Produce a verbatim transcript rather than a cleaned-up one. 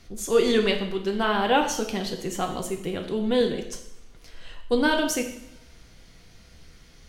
Och i och med att de bodde nära så kanske tillsammans inte helt omöjligt. Och när de sitter